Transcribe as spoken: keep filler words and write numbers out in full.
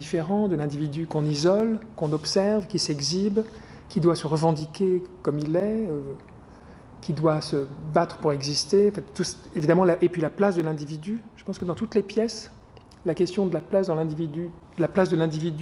Différent de l'individu qu'on isole, qu'on observe, qui s'exhibe, qui doit se revendiquer comme il est, euh, qui doit se battre pour exister. En fait, tout, évidemment, la, et puis la place de l'individu. Je pense que dans toutes les pièces, la question de la place dans l'individu, la place de l'individu